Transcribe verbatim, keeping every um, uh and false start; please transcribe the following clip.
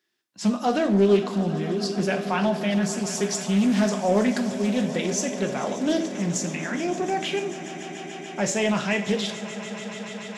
Some other really cool news is that Final Fantasy sixteen has already completed basic development and scenario production. I say in a high-pitched